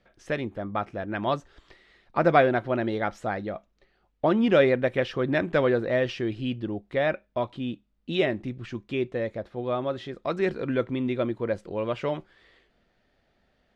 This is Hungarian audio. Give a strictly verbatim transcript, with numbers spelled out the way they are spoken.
Szerintem Butler nem az. Adebayonak van-e még upside-ja? Annyira érdekes, hogy nem te vagy az első Heat drukker, aki ilyen típusú kételyeket fogalmaz, és azért örülök mindig, amikor ezt olvasom,